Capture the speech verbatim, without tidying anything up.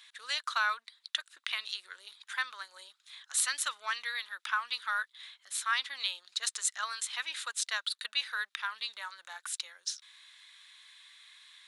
Julia Cloud took the pen eagerly, tremblingly, a sense of wonder in her pounding heart, and signed her name just as Ellen's heavy footsteps could be heard pounding down the back stairs.